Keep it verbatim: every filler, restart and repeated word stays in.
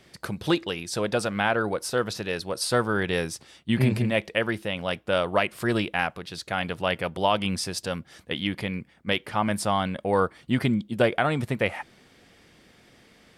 completely. So it doesn't matter what service it is, what server it is. You can mm-hmm. connect everything, like the Write Freely app, which is kind of like a blogging system that you can make comments on, or you can, like, I don't even think they